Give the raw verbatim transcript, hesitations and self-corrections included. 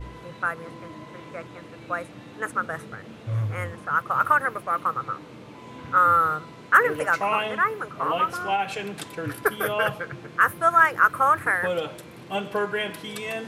between five years cancer, so she got cancer twice, and that's my best friend. Mm-hmm. And so I, call, I called her before I called my mom. Um, I don't even think I called. Did I even call my mom? Lights flashing, turn the key off. I feel like I called her. Put a unprogrammed key in.